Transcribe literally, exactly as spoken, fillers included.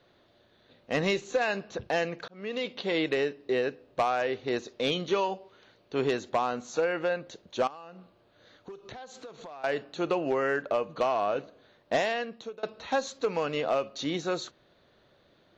And he sent and communicated it by his angel to his bondservant John, who testified to the word of God and to the testimony of Jesus.